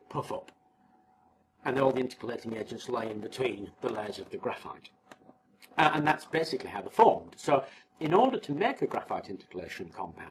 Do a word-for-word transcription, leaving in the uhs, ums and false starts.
puff up, and all the intercalating agents lie in between the layers of the graphite. Uh, and that's basically how they're formed. So in order to make a graphite intercalation compound,